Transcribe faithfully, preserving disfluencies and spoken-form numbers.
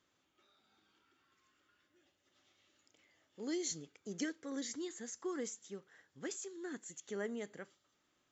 лыжник идет по лыжне со скоростью восемнадцать километров